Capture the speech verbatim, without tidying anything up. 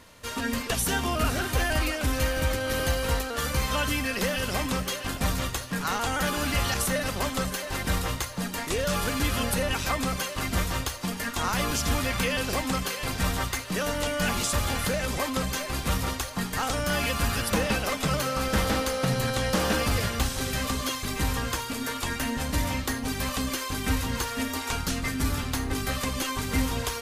حساب وراه الفارية غاديين لهالهم عانوا اللي على حسابهم يا في النيفو تاعهم عايموا شكون قالهم يا يشوفوا فهمهم هاي بدت بالهم